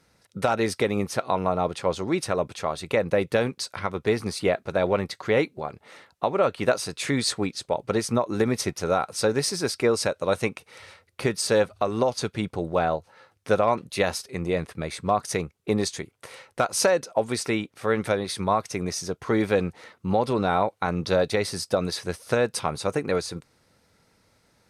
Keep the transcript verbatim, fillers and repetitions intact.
that is getting into online arbitrage or retail arbitrage. Again, they don't have a business yet, but they're wanting to create one. I would argue that's a true sweet spot, but it's not limited to that. So this is a skill set that I think could serve a lot of people well that aren't just in the information marketing industry. That said, obviously for information marketing, this is a proven model now, and uh, Jason's done this for the third time. So I think there are some